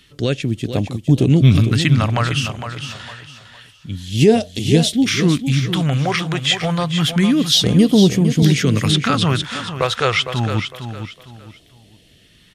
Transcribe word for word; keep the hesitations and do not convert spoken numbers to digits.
оплачиваете там какую-то... Ну, относительно нормально. Я, я, я слушаю я и думаю, может быть, он одно смеется. Нет, он очень увлеченно рассказывает, рассказывает, что вот